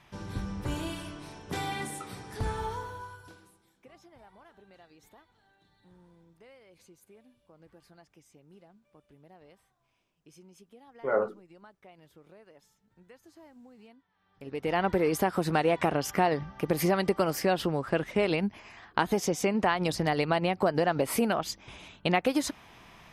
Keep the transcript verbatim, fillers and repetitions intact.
¿Crees en el amor a primera vista? Debe de existir cuando hay personas que se miran por primera vez y sin ni siquiera hablar claro. el mismo idioma caen en sus redes. De esto sabe muy bien el veterano periodista José María Carrascal, que precisamente conoció a su mujer Helen hace sesenta años en Alemania cuando eran vecinos. En aquellos